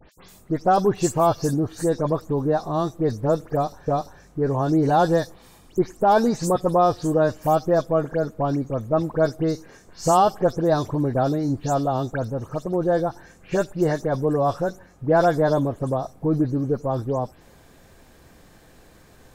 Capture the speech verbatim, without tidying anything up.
किताब शिफा से नुस्खे का वक्त हो गया, आँख के दर्द का, का ये रूहानी इलाज है। इकतालीस मरतबा सूरह फातिहा पढ़कर पानी पर दम करके सात कतरे आँखों में डालें, इंशाअल्लाह आँख का दर्द ख़त्म हो जाएगा। शर्त यह है कि अव्वल व आखिर ग्यारह ग्यारह मरतबा कोई भी दुरूद पाक जो आप